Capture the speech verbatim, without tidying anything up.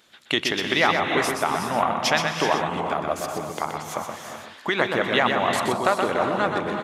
che celebriamo quest'anno a cento anni dalla scomparsa. Quella che abbiamo ascoltato era una delle